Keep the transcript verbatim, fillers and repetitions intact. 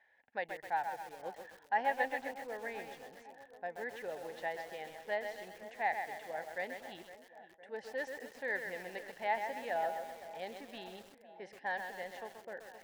My dear Copperfield, I have entered into arrangements, by virtue of which I stand pledged and contracted to our friend Heath, to assist and serve him in the capacity of, and to be, his confidential clerk.